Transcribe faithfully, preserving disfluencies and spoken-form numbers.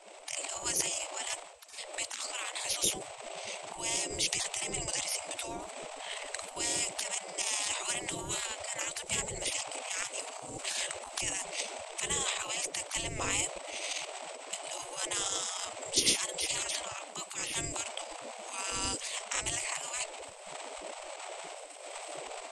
اللي هو زي ولد بيتأخر عن حصصه ومش بيحترم المدرسين بتوعه، وكمان حوار ان هو كان على طول بيعمل مشاكل يعني وكده. فانا حاولت اتكلم معاه اللي هو انا مش انا مش جاي عشان اعاقبك عشان برضه اعمل لك حاجه وحشه.